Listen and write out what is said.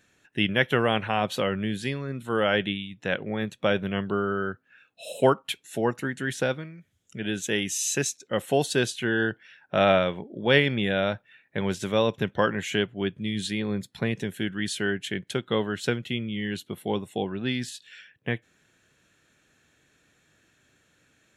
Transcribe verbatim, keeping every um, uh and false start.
The Nectaron hops are a New Zealand variety that went by the number Hort four three three seven. It is a, sister, a full sister of Waimea and was developed in partnership with New Zealand's Plant and Food Research and took over seventeen years before the full release. Ne-